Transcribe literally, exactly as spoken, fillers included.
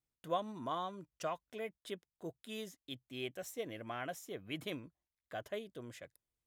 त्वं मां chocolate chip cookies इत्येतस्य निर्माणस्य विधिं कथयितुं शक्नोषि?